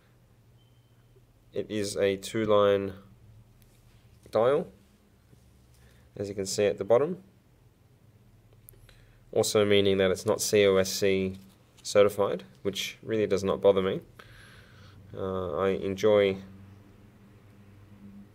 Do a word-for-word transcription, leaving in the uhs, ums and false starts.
It is a two-line dial, as you can see at the bottom, also meaning that it's not C O S C certified, which really does not bother me. Uh, I enjoy